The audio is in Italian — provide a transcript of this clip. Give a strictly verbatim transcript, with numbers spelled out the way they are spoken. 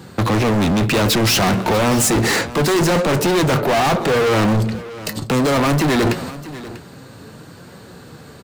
una cosa mi, mi piace un sacco, anzi potrei già partire da qua per, per andare avanti nelle